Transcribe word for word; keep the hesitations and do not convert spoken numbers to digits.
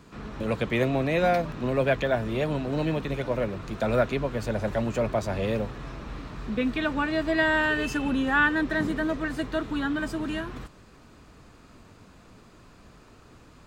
Los que piden moneda, uno los ve aquí a las diez, uno mismo tiene que correrlo, quitarlos de aquí porque se le acerca mucho a los pasajeros. ¿Ven que los guardias de, la, de seguridad andan transitando por el sector cuidando la seguridad?